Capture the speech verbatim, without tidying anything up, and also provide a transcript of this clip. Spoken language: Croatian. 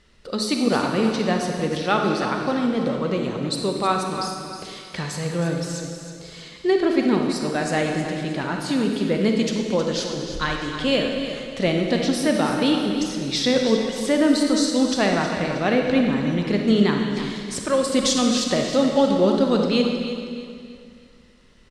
osiguravajući da se pridržavaju zakona i ne dovode javnost u opasnost, kazao je Groves. Neprofitna usluga za identifikaciju i kibernetičku podršku I D Care trenutačno se bavi s više od sedamsto slučajeva prevare pri najmu nekretnina s prosječnom štetom od gotovo dvije